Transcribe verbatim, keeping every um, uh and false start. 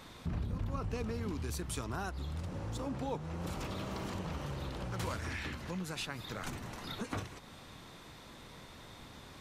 Eu tô até meio decepcionado. Só um pouco. Agora, vamos achar a entrada.